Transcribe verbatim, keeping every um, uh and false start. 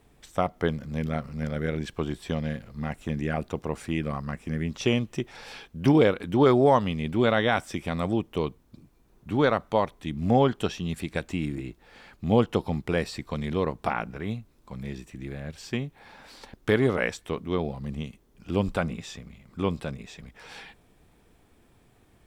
Verstappen nella, nell'avere a disposizione macchine di alto profilo, a macchine vincenti, due, due uomini, due ragazzi che hanno avuto due rapporti molto significativi, molto complessi con i loro padri, con esiti diversi. Per il resto due uomini lontanissimi, lontanissimi.